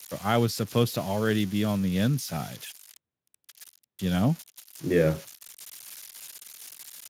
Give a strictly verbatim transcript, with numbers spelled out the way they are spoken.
So I was supposed to already be on the inside. You know? Yeah.